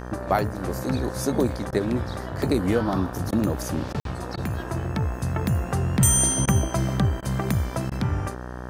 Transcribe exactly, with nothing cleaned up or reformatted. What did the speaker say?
말들로 쓰고, 쓰고 있기 때문에 크게 위험한 부분은 없습니다.